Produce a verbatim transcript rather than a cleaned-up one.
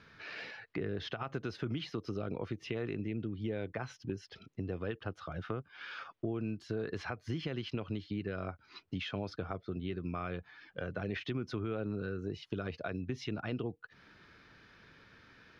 startet es für mich sozusagen offiziell, indem du hier Gast bist in der Weltplatzreife. Und äh, es hat sicherlich noch nicht jeder die Chance gehabt und jedem Mal äh, deine Stimme zu hören, äh, sich vielleicht ein bisschen Eindruck